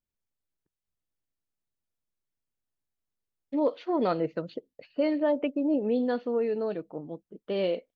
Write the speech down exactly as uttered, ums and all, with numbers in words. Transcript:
そう、そうなんですよ。せ潜在的にみんなそういう能力を持ってて、